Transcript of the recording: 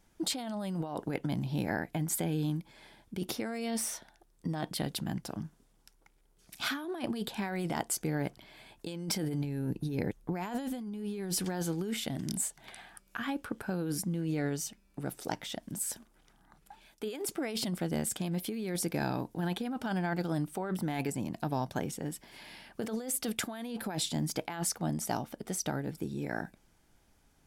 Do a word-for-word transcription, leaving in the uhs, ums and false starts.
I'm channeling Walt Whitman here and saying, be curious, not judgmental. How might we carry that spirit into the new year? Rather than New Year's resolutions, I propose New Year's reflections. The inspiration for this came a few years ago when I came upon an article in Forbes magazine, of all places, with a list of twenty questions to ask oneself at the start of the year.